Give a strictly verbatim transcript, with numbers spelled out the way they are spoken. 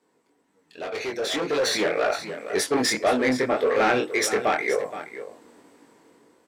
La vegetación de la sierra es principalmente matorral estepario.